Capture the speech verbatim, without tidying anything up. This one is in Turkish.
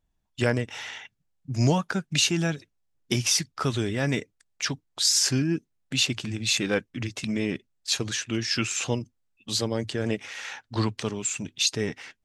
Yani muhakkak bir şeyler eksik kalıyor. Yani çok sığ bir şekilde bir şeyler üretilmeye çalışılıyor. Şu son zamanki hani gruplar olsun işte